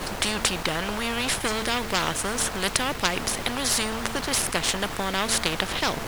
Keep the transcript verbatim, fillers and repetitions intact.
Duty done, we refilled our glasses, lit our pipes, and resumed the discussion upon our state of health.